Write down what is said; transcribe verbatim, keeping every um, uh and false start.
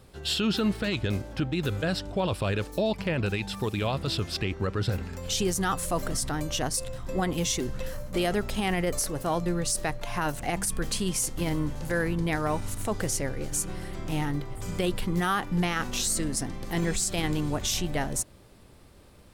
Susan Fagan to be the best qualified of all candidates for the office of state representative. She is not focused on just one issue. The other candidates, with all due respect, have expertise in very narrow focus areas, and they cannot match Susan, understanding what she does.